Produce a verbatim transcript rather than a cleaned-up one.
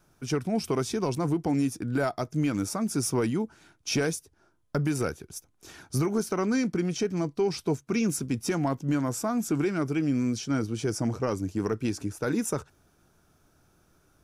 подчеркнул, что Россия должна выполнить для отмены санкций свою часть обязательств. С другой стороны, примечательно то, что, в принципе, тема отмены санкций время от времени начинает звучать в самых разных европейских столицах.